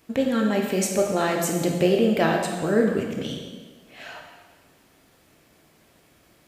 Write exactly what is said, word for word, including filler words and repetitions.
jumping on my Facebook Lives and debating God's Word with me.